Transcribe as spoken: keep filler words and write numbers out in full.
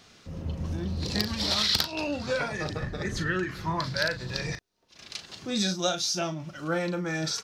Oh god, it's really falling bad today. We just left some random ass